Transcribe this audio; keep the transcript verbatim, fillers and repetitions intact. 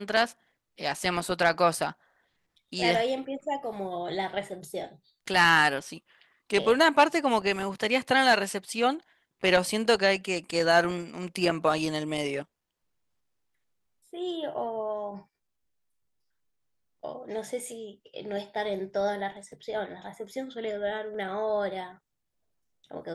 mientras eh, hacemos otra cosa. Y claro, de... ahí empieza como la recepción. Claro, sí. Que sí. Por una parte como que me gustaría estar en la recepción, pero siento que hay que, que dar un, un tiempo ahí en el medio. Sí, o... o no sé si no estar en toda la recepción. La recepción suele durar una hora, como que